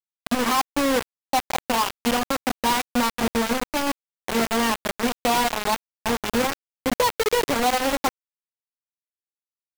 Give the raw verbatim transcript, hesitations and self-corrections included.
you have to set a clock. You don't have to buy them out and do anything, and you're going to have to reset and watch the video. It's up to you, whatever.